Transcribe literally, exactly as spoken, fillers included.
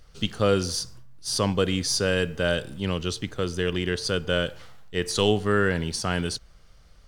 because somebody said that, you know, just because their leader said that it's over and he signed this